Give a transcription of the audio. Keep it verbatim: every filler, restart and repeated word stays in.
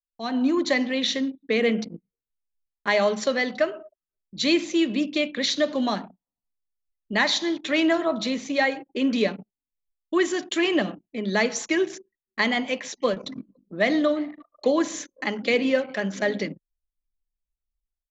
on new generation parenting. I also welcome J C V K Krishna Kumar, National Trainer of J C I India, who is a trainer in life skills and an expert, well-known course and career consultant.